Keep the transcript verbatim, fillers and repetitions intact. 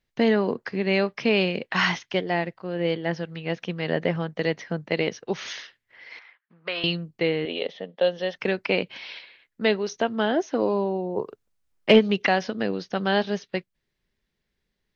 pero creo que, ah, es que el arco de las hormigas quimeras de Hunter x Hunter es, uff, veinte de diez. Entonces creo que me gusta más, o en mi caso me gusta más respecto